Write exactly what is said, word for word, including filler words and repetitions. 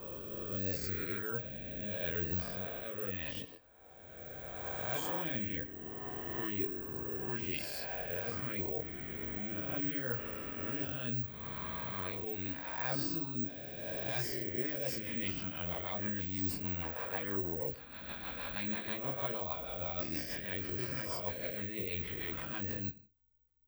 better than ever imagined. That's why I'm here. For you. For Jace. That's my goal. I'm here. And my goal is absolute best, very best information on cloud interviews in the entire world. I know, I know quite a lot about these, and I push myself every day to create content